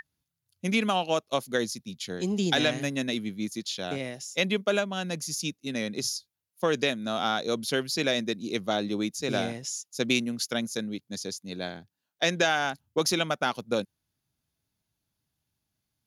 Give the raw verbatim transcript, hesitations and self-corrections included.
hindi na maka-caught off guard si teacher. Hindi na. Alam na niya na i-visit siya. Yes. And yung pala mga nagsisit in na yun is for them, no? Uh, i-observe sila and then i-evaluate sila. Yes. Sabihin yung strengths and weaknesses nila. And uh, wag silang matakot doon.